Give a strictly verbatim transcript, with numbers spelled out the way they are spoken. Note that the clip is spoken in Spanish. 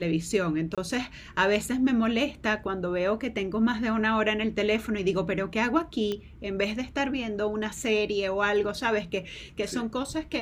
televisión. Entonces a veces me molesta cuando veo que tengo más de una hora en el teléfono y digo, pero ¿qué hago aquí? En vez de estar viendo una serie o algo, ¿sabes? Que, que son cosas que